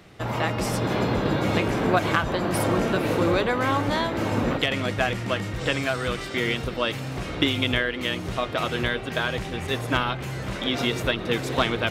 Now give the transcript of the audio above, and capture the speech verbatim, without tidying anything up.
affects like what happens with the fluid around them. Getting like that, like getting that real experience of like being a nerd and getting to talk to other nerds about it, because it's not the easiest thing to explain without